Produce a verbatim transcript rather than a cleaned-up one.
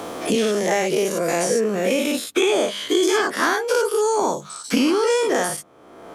いろんなゲームが出てきて、で、じゃあ監督をビブレンダー